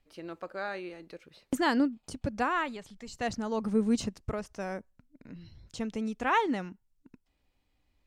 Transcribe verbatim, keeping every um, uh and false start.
Но пока я держусь. Не знаю, ну, типа, да, если ты считаешь налоговый вычет просто чем-то нейтральным,